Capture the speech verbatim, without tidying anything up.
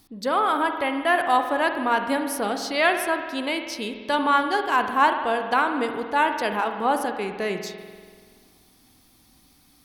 जँ अहाँ टेंडर ऑफरक माध्यमसँ शेयरसभ कीनैत छी तँ माँगक आधार पर दाममे उतार चढ़ाव भऽ सकैत अछि।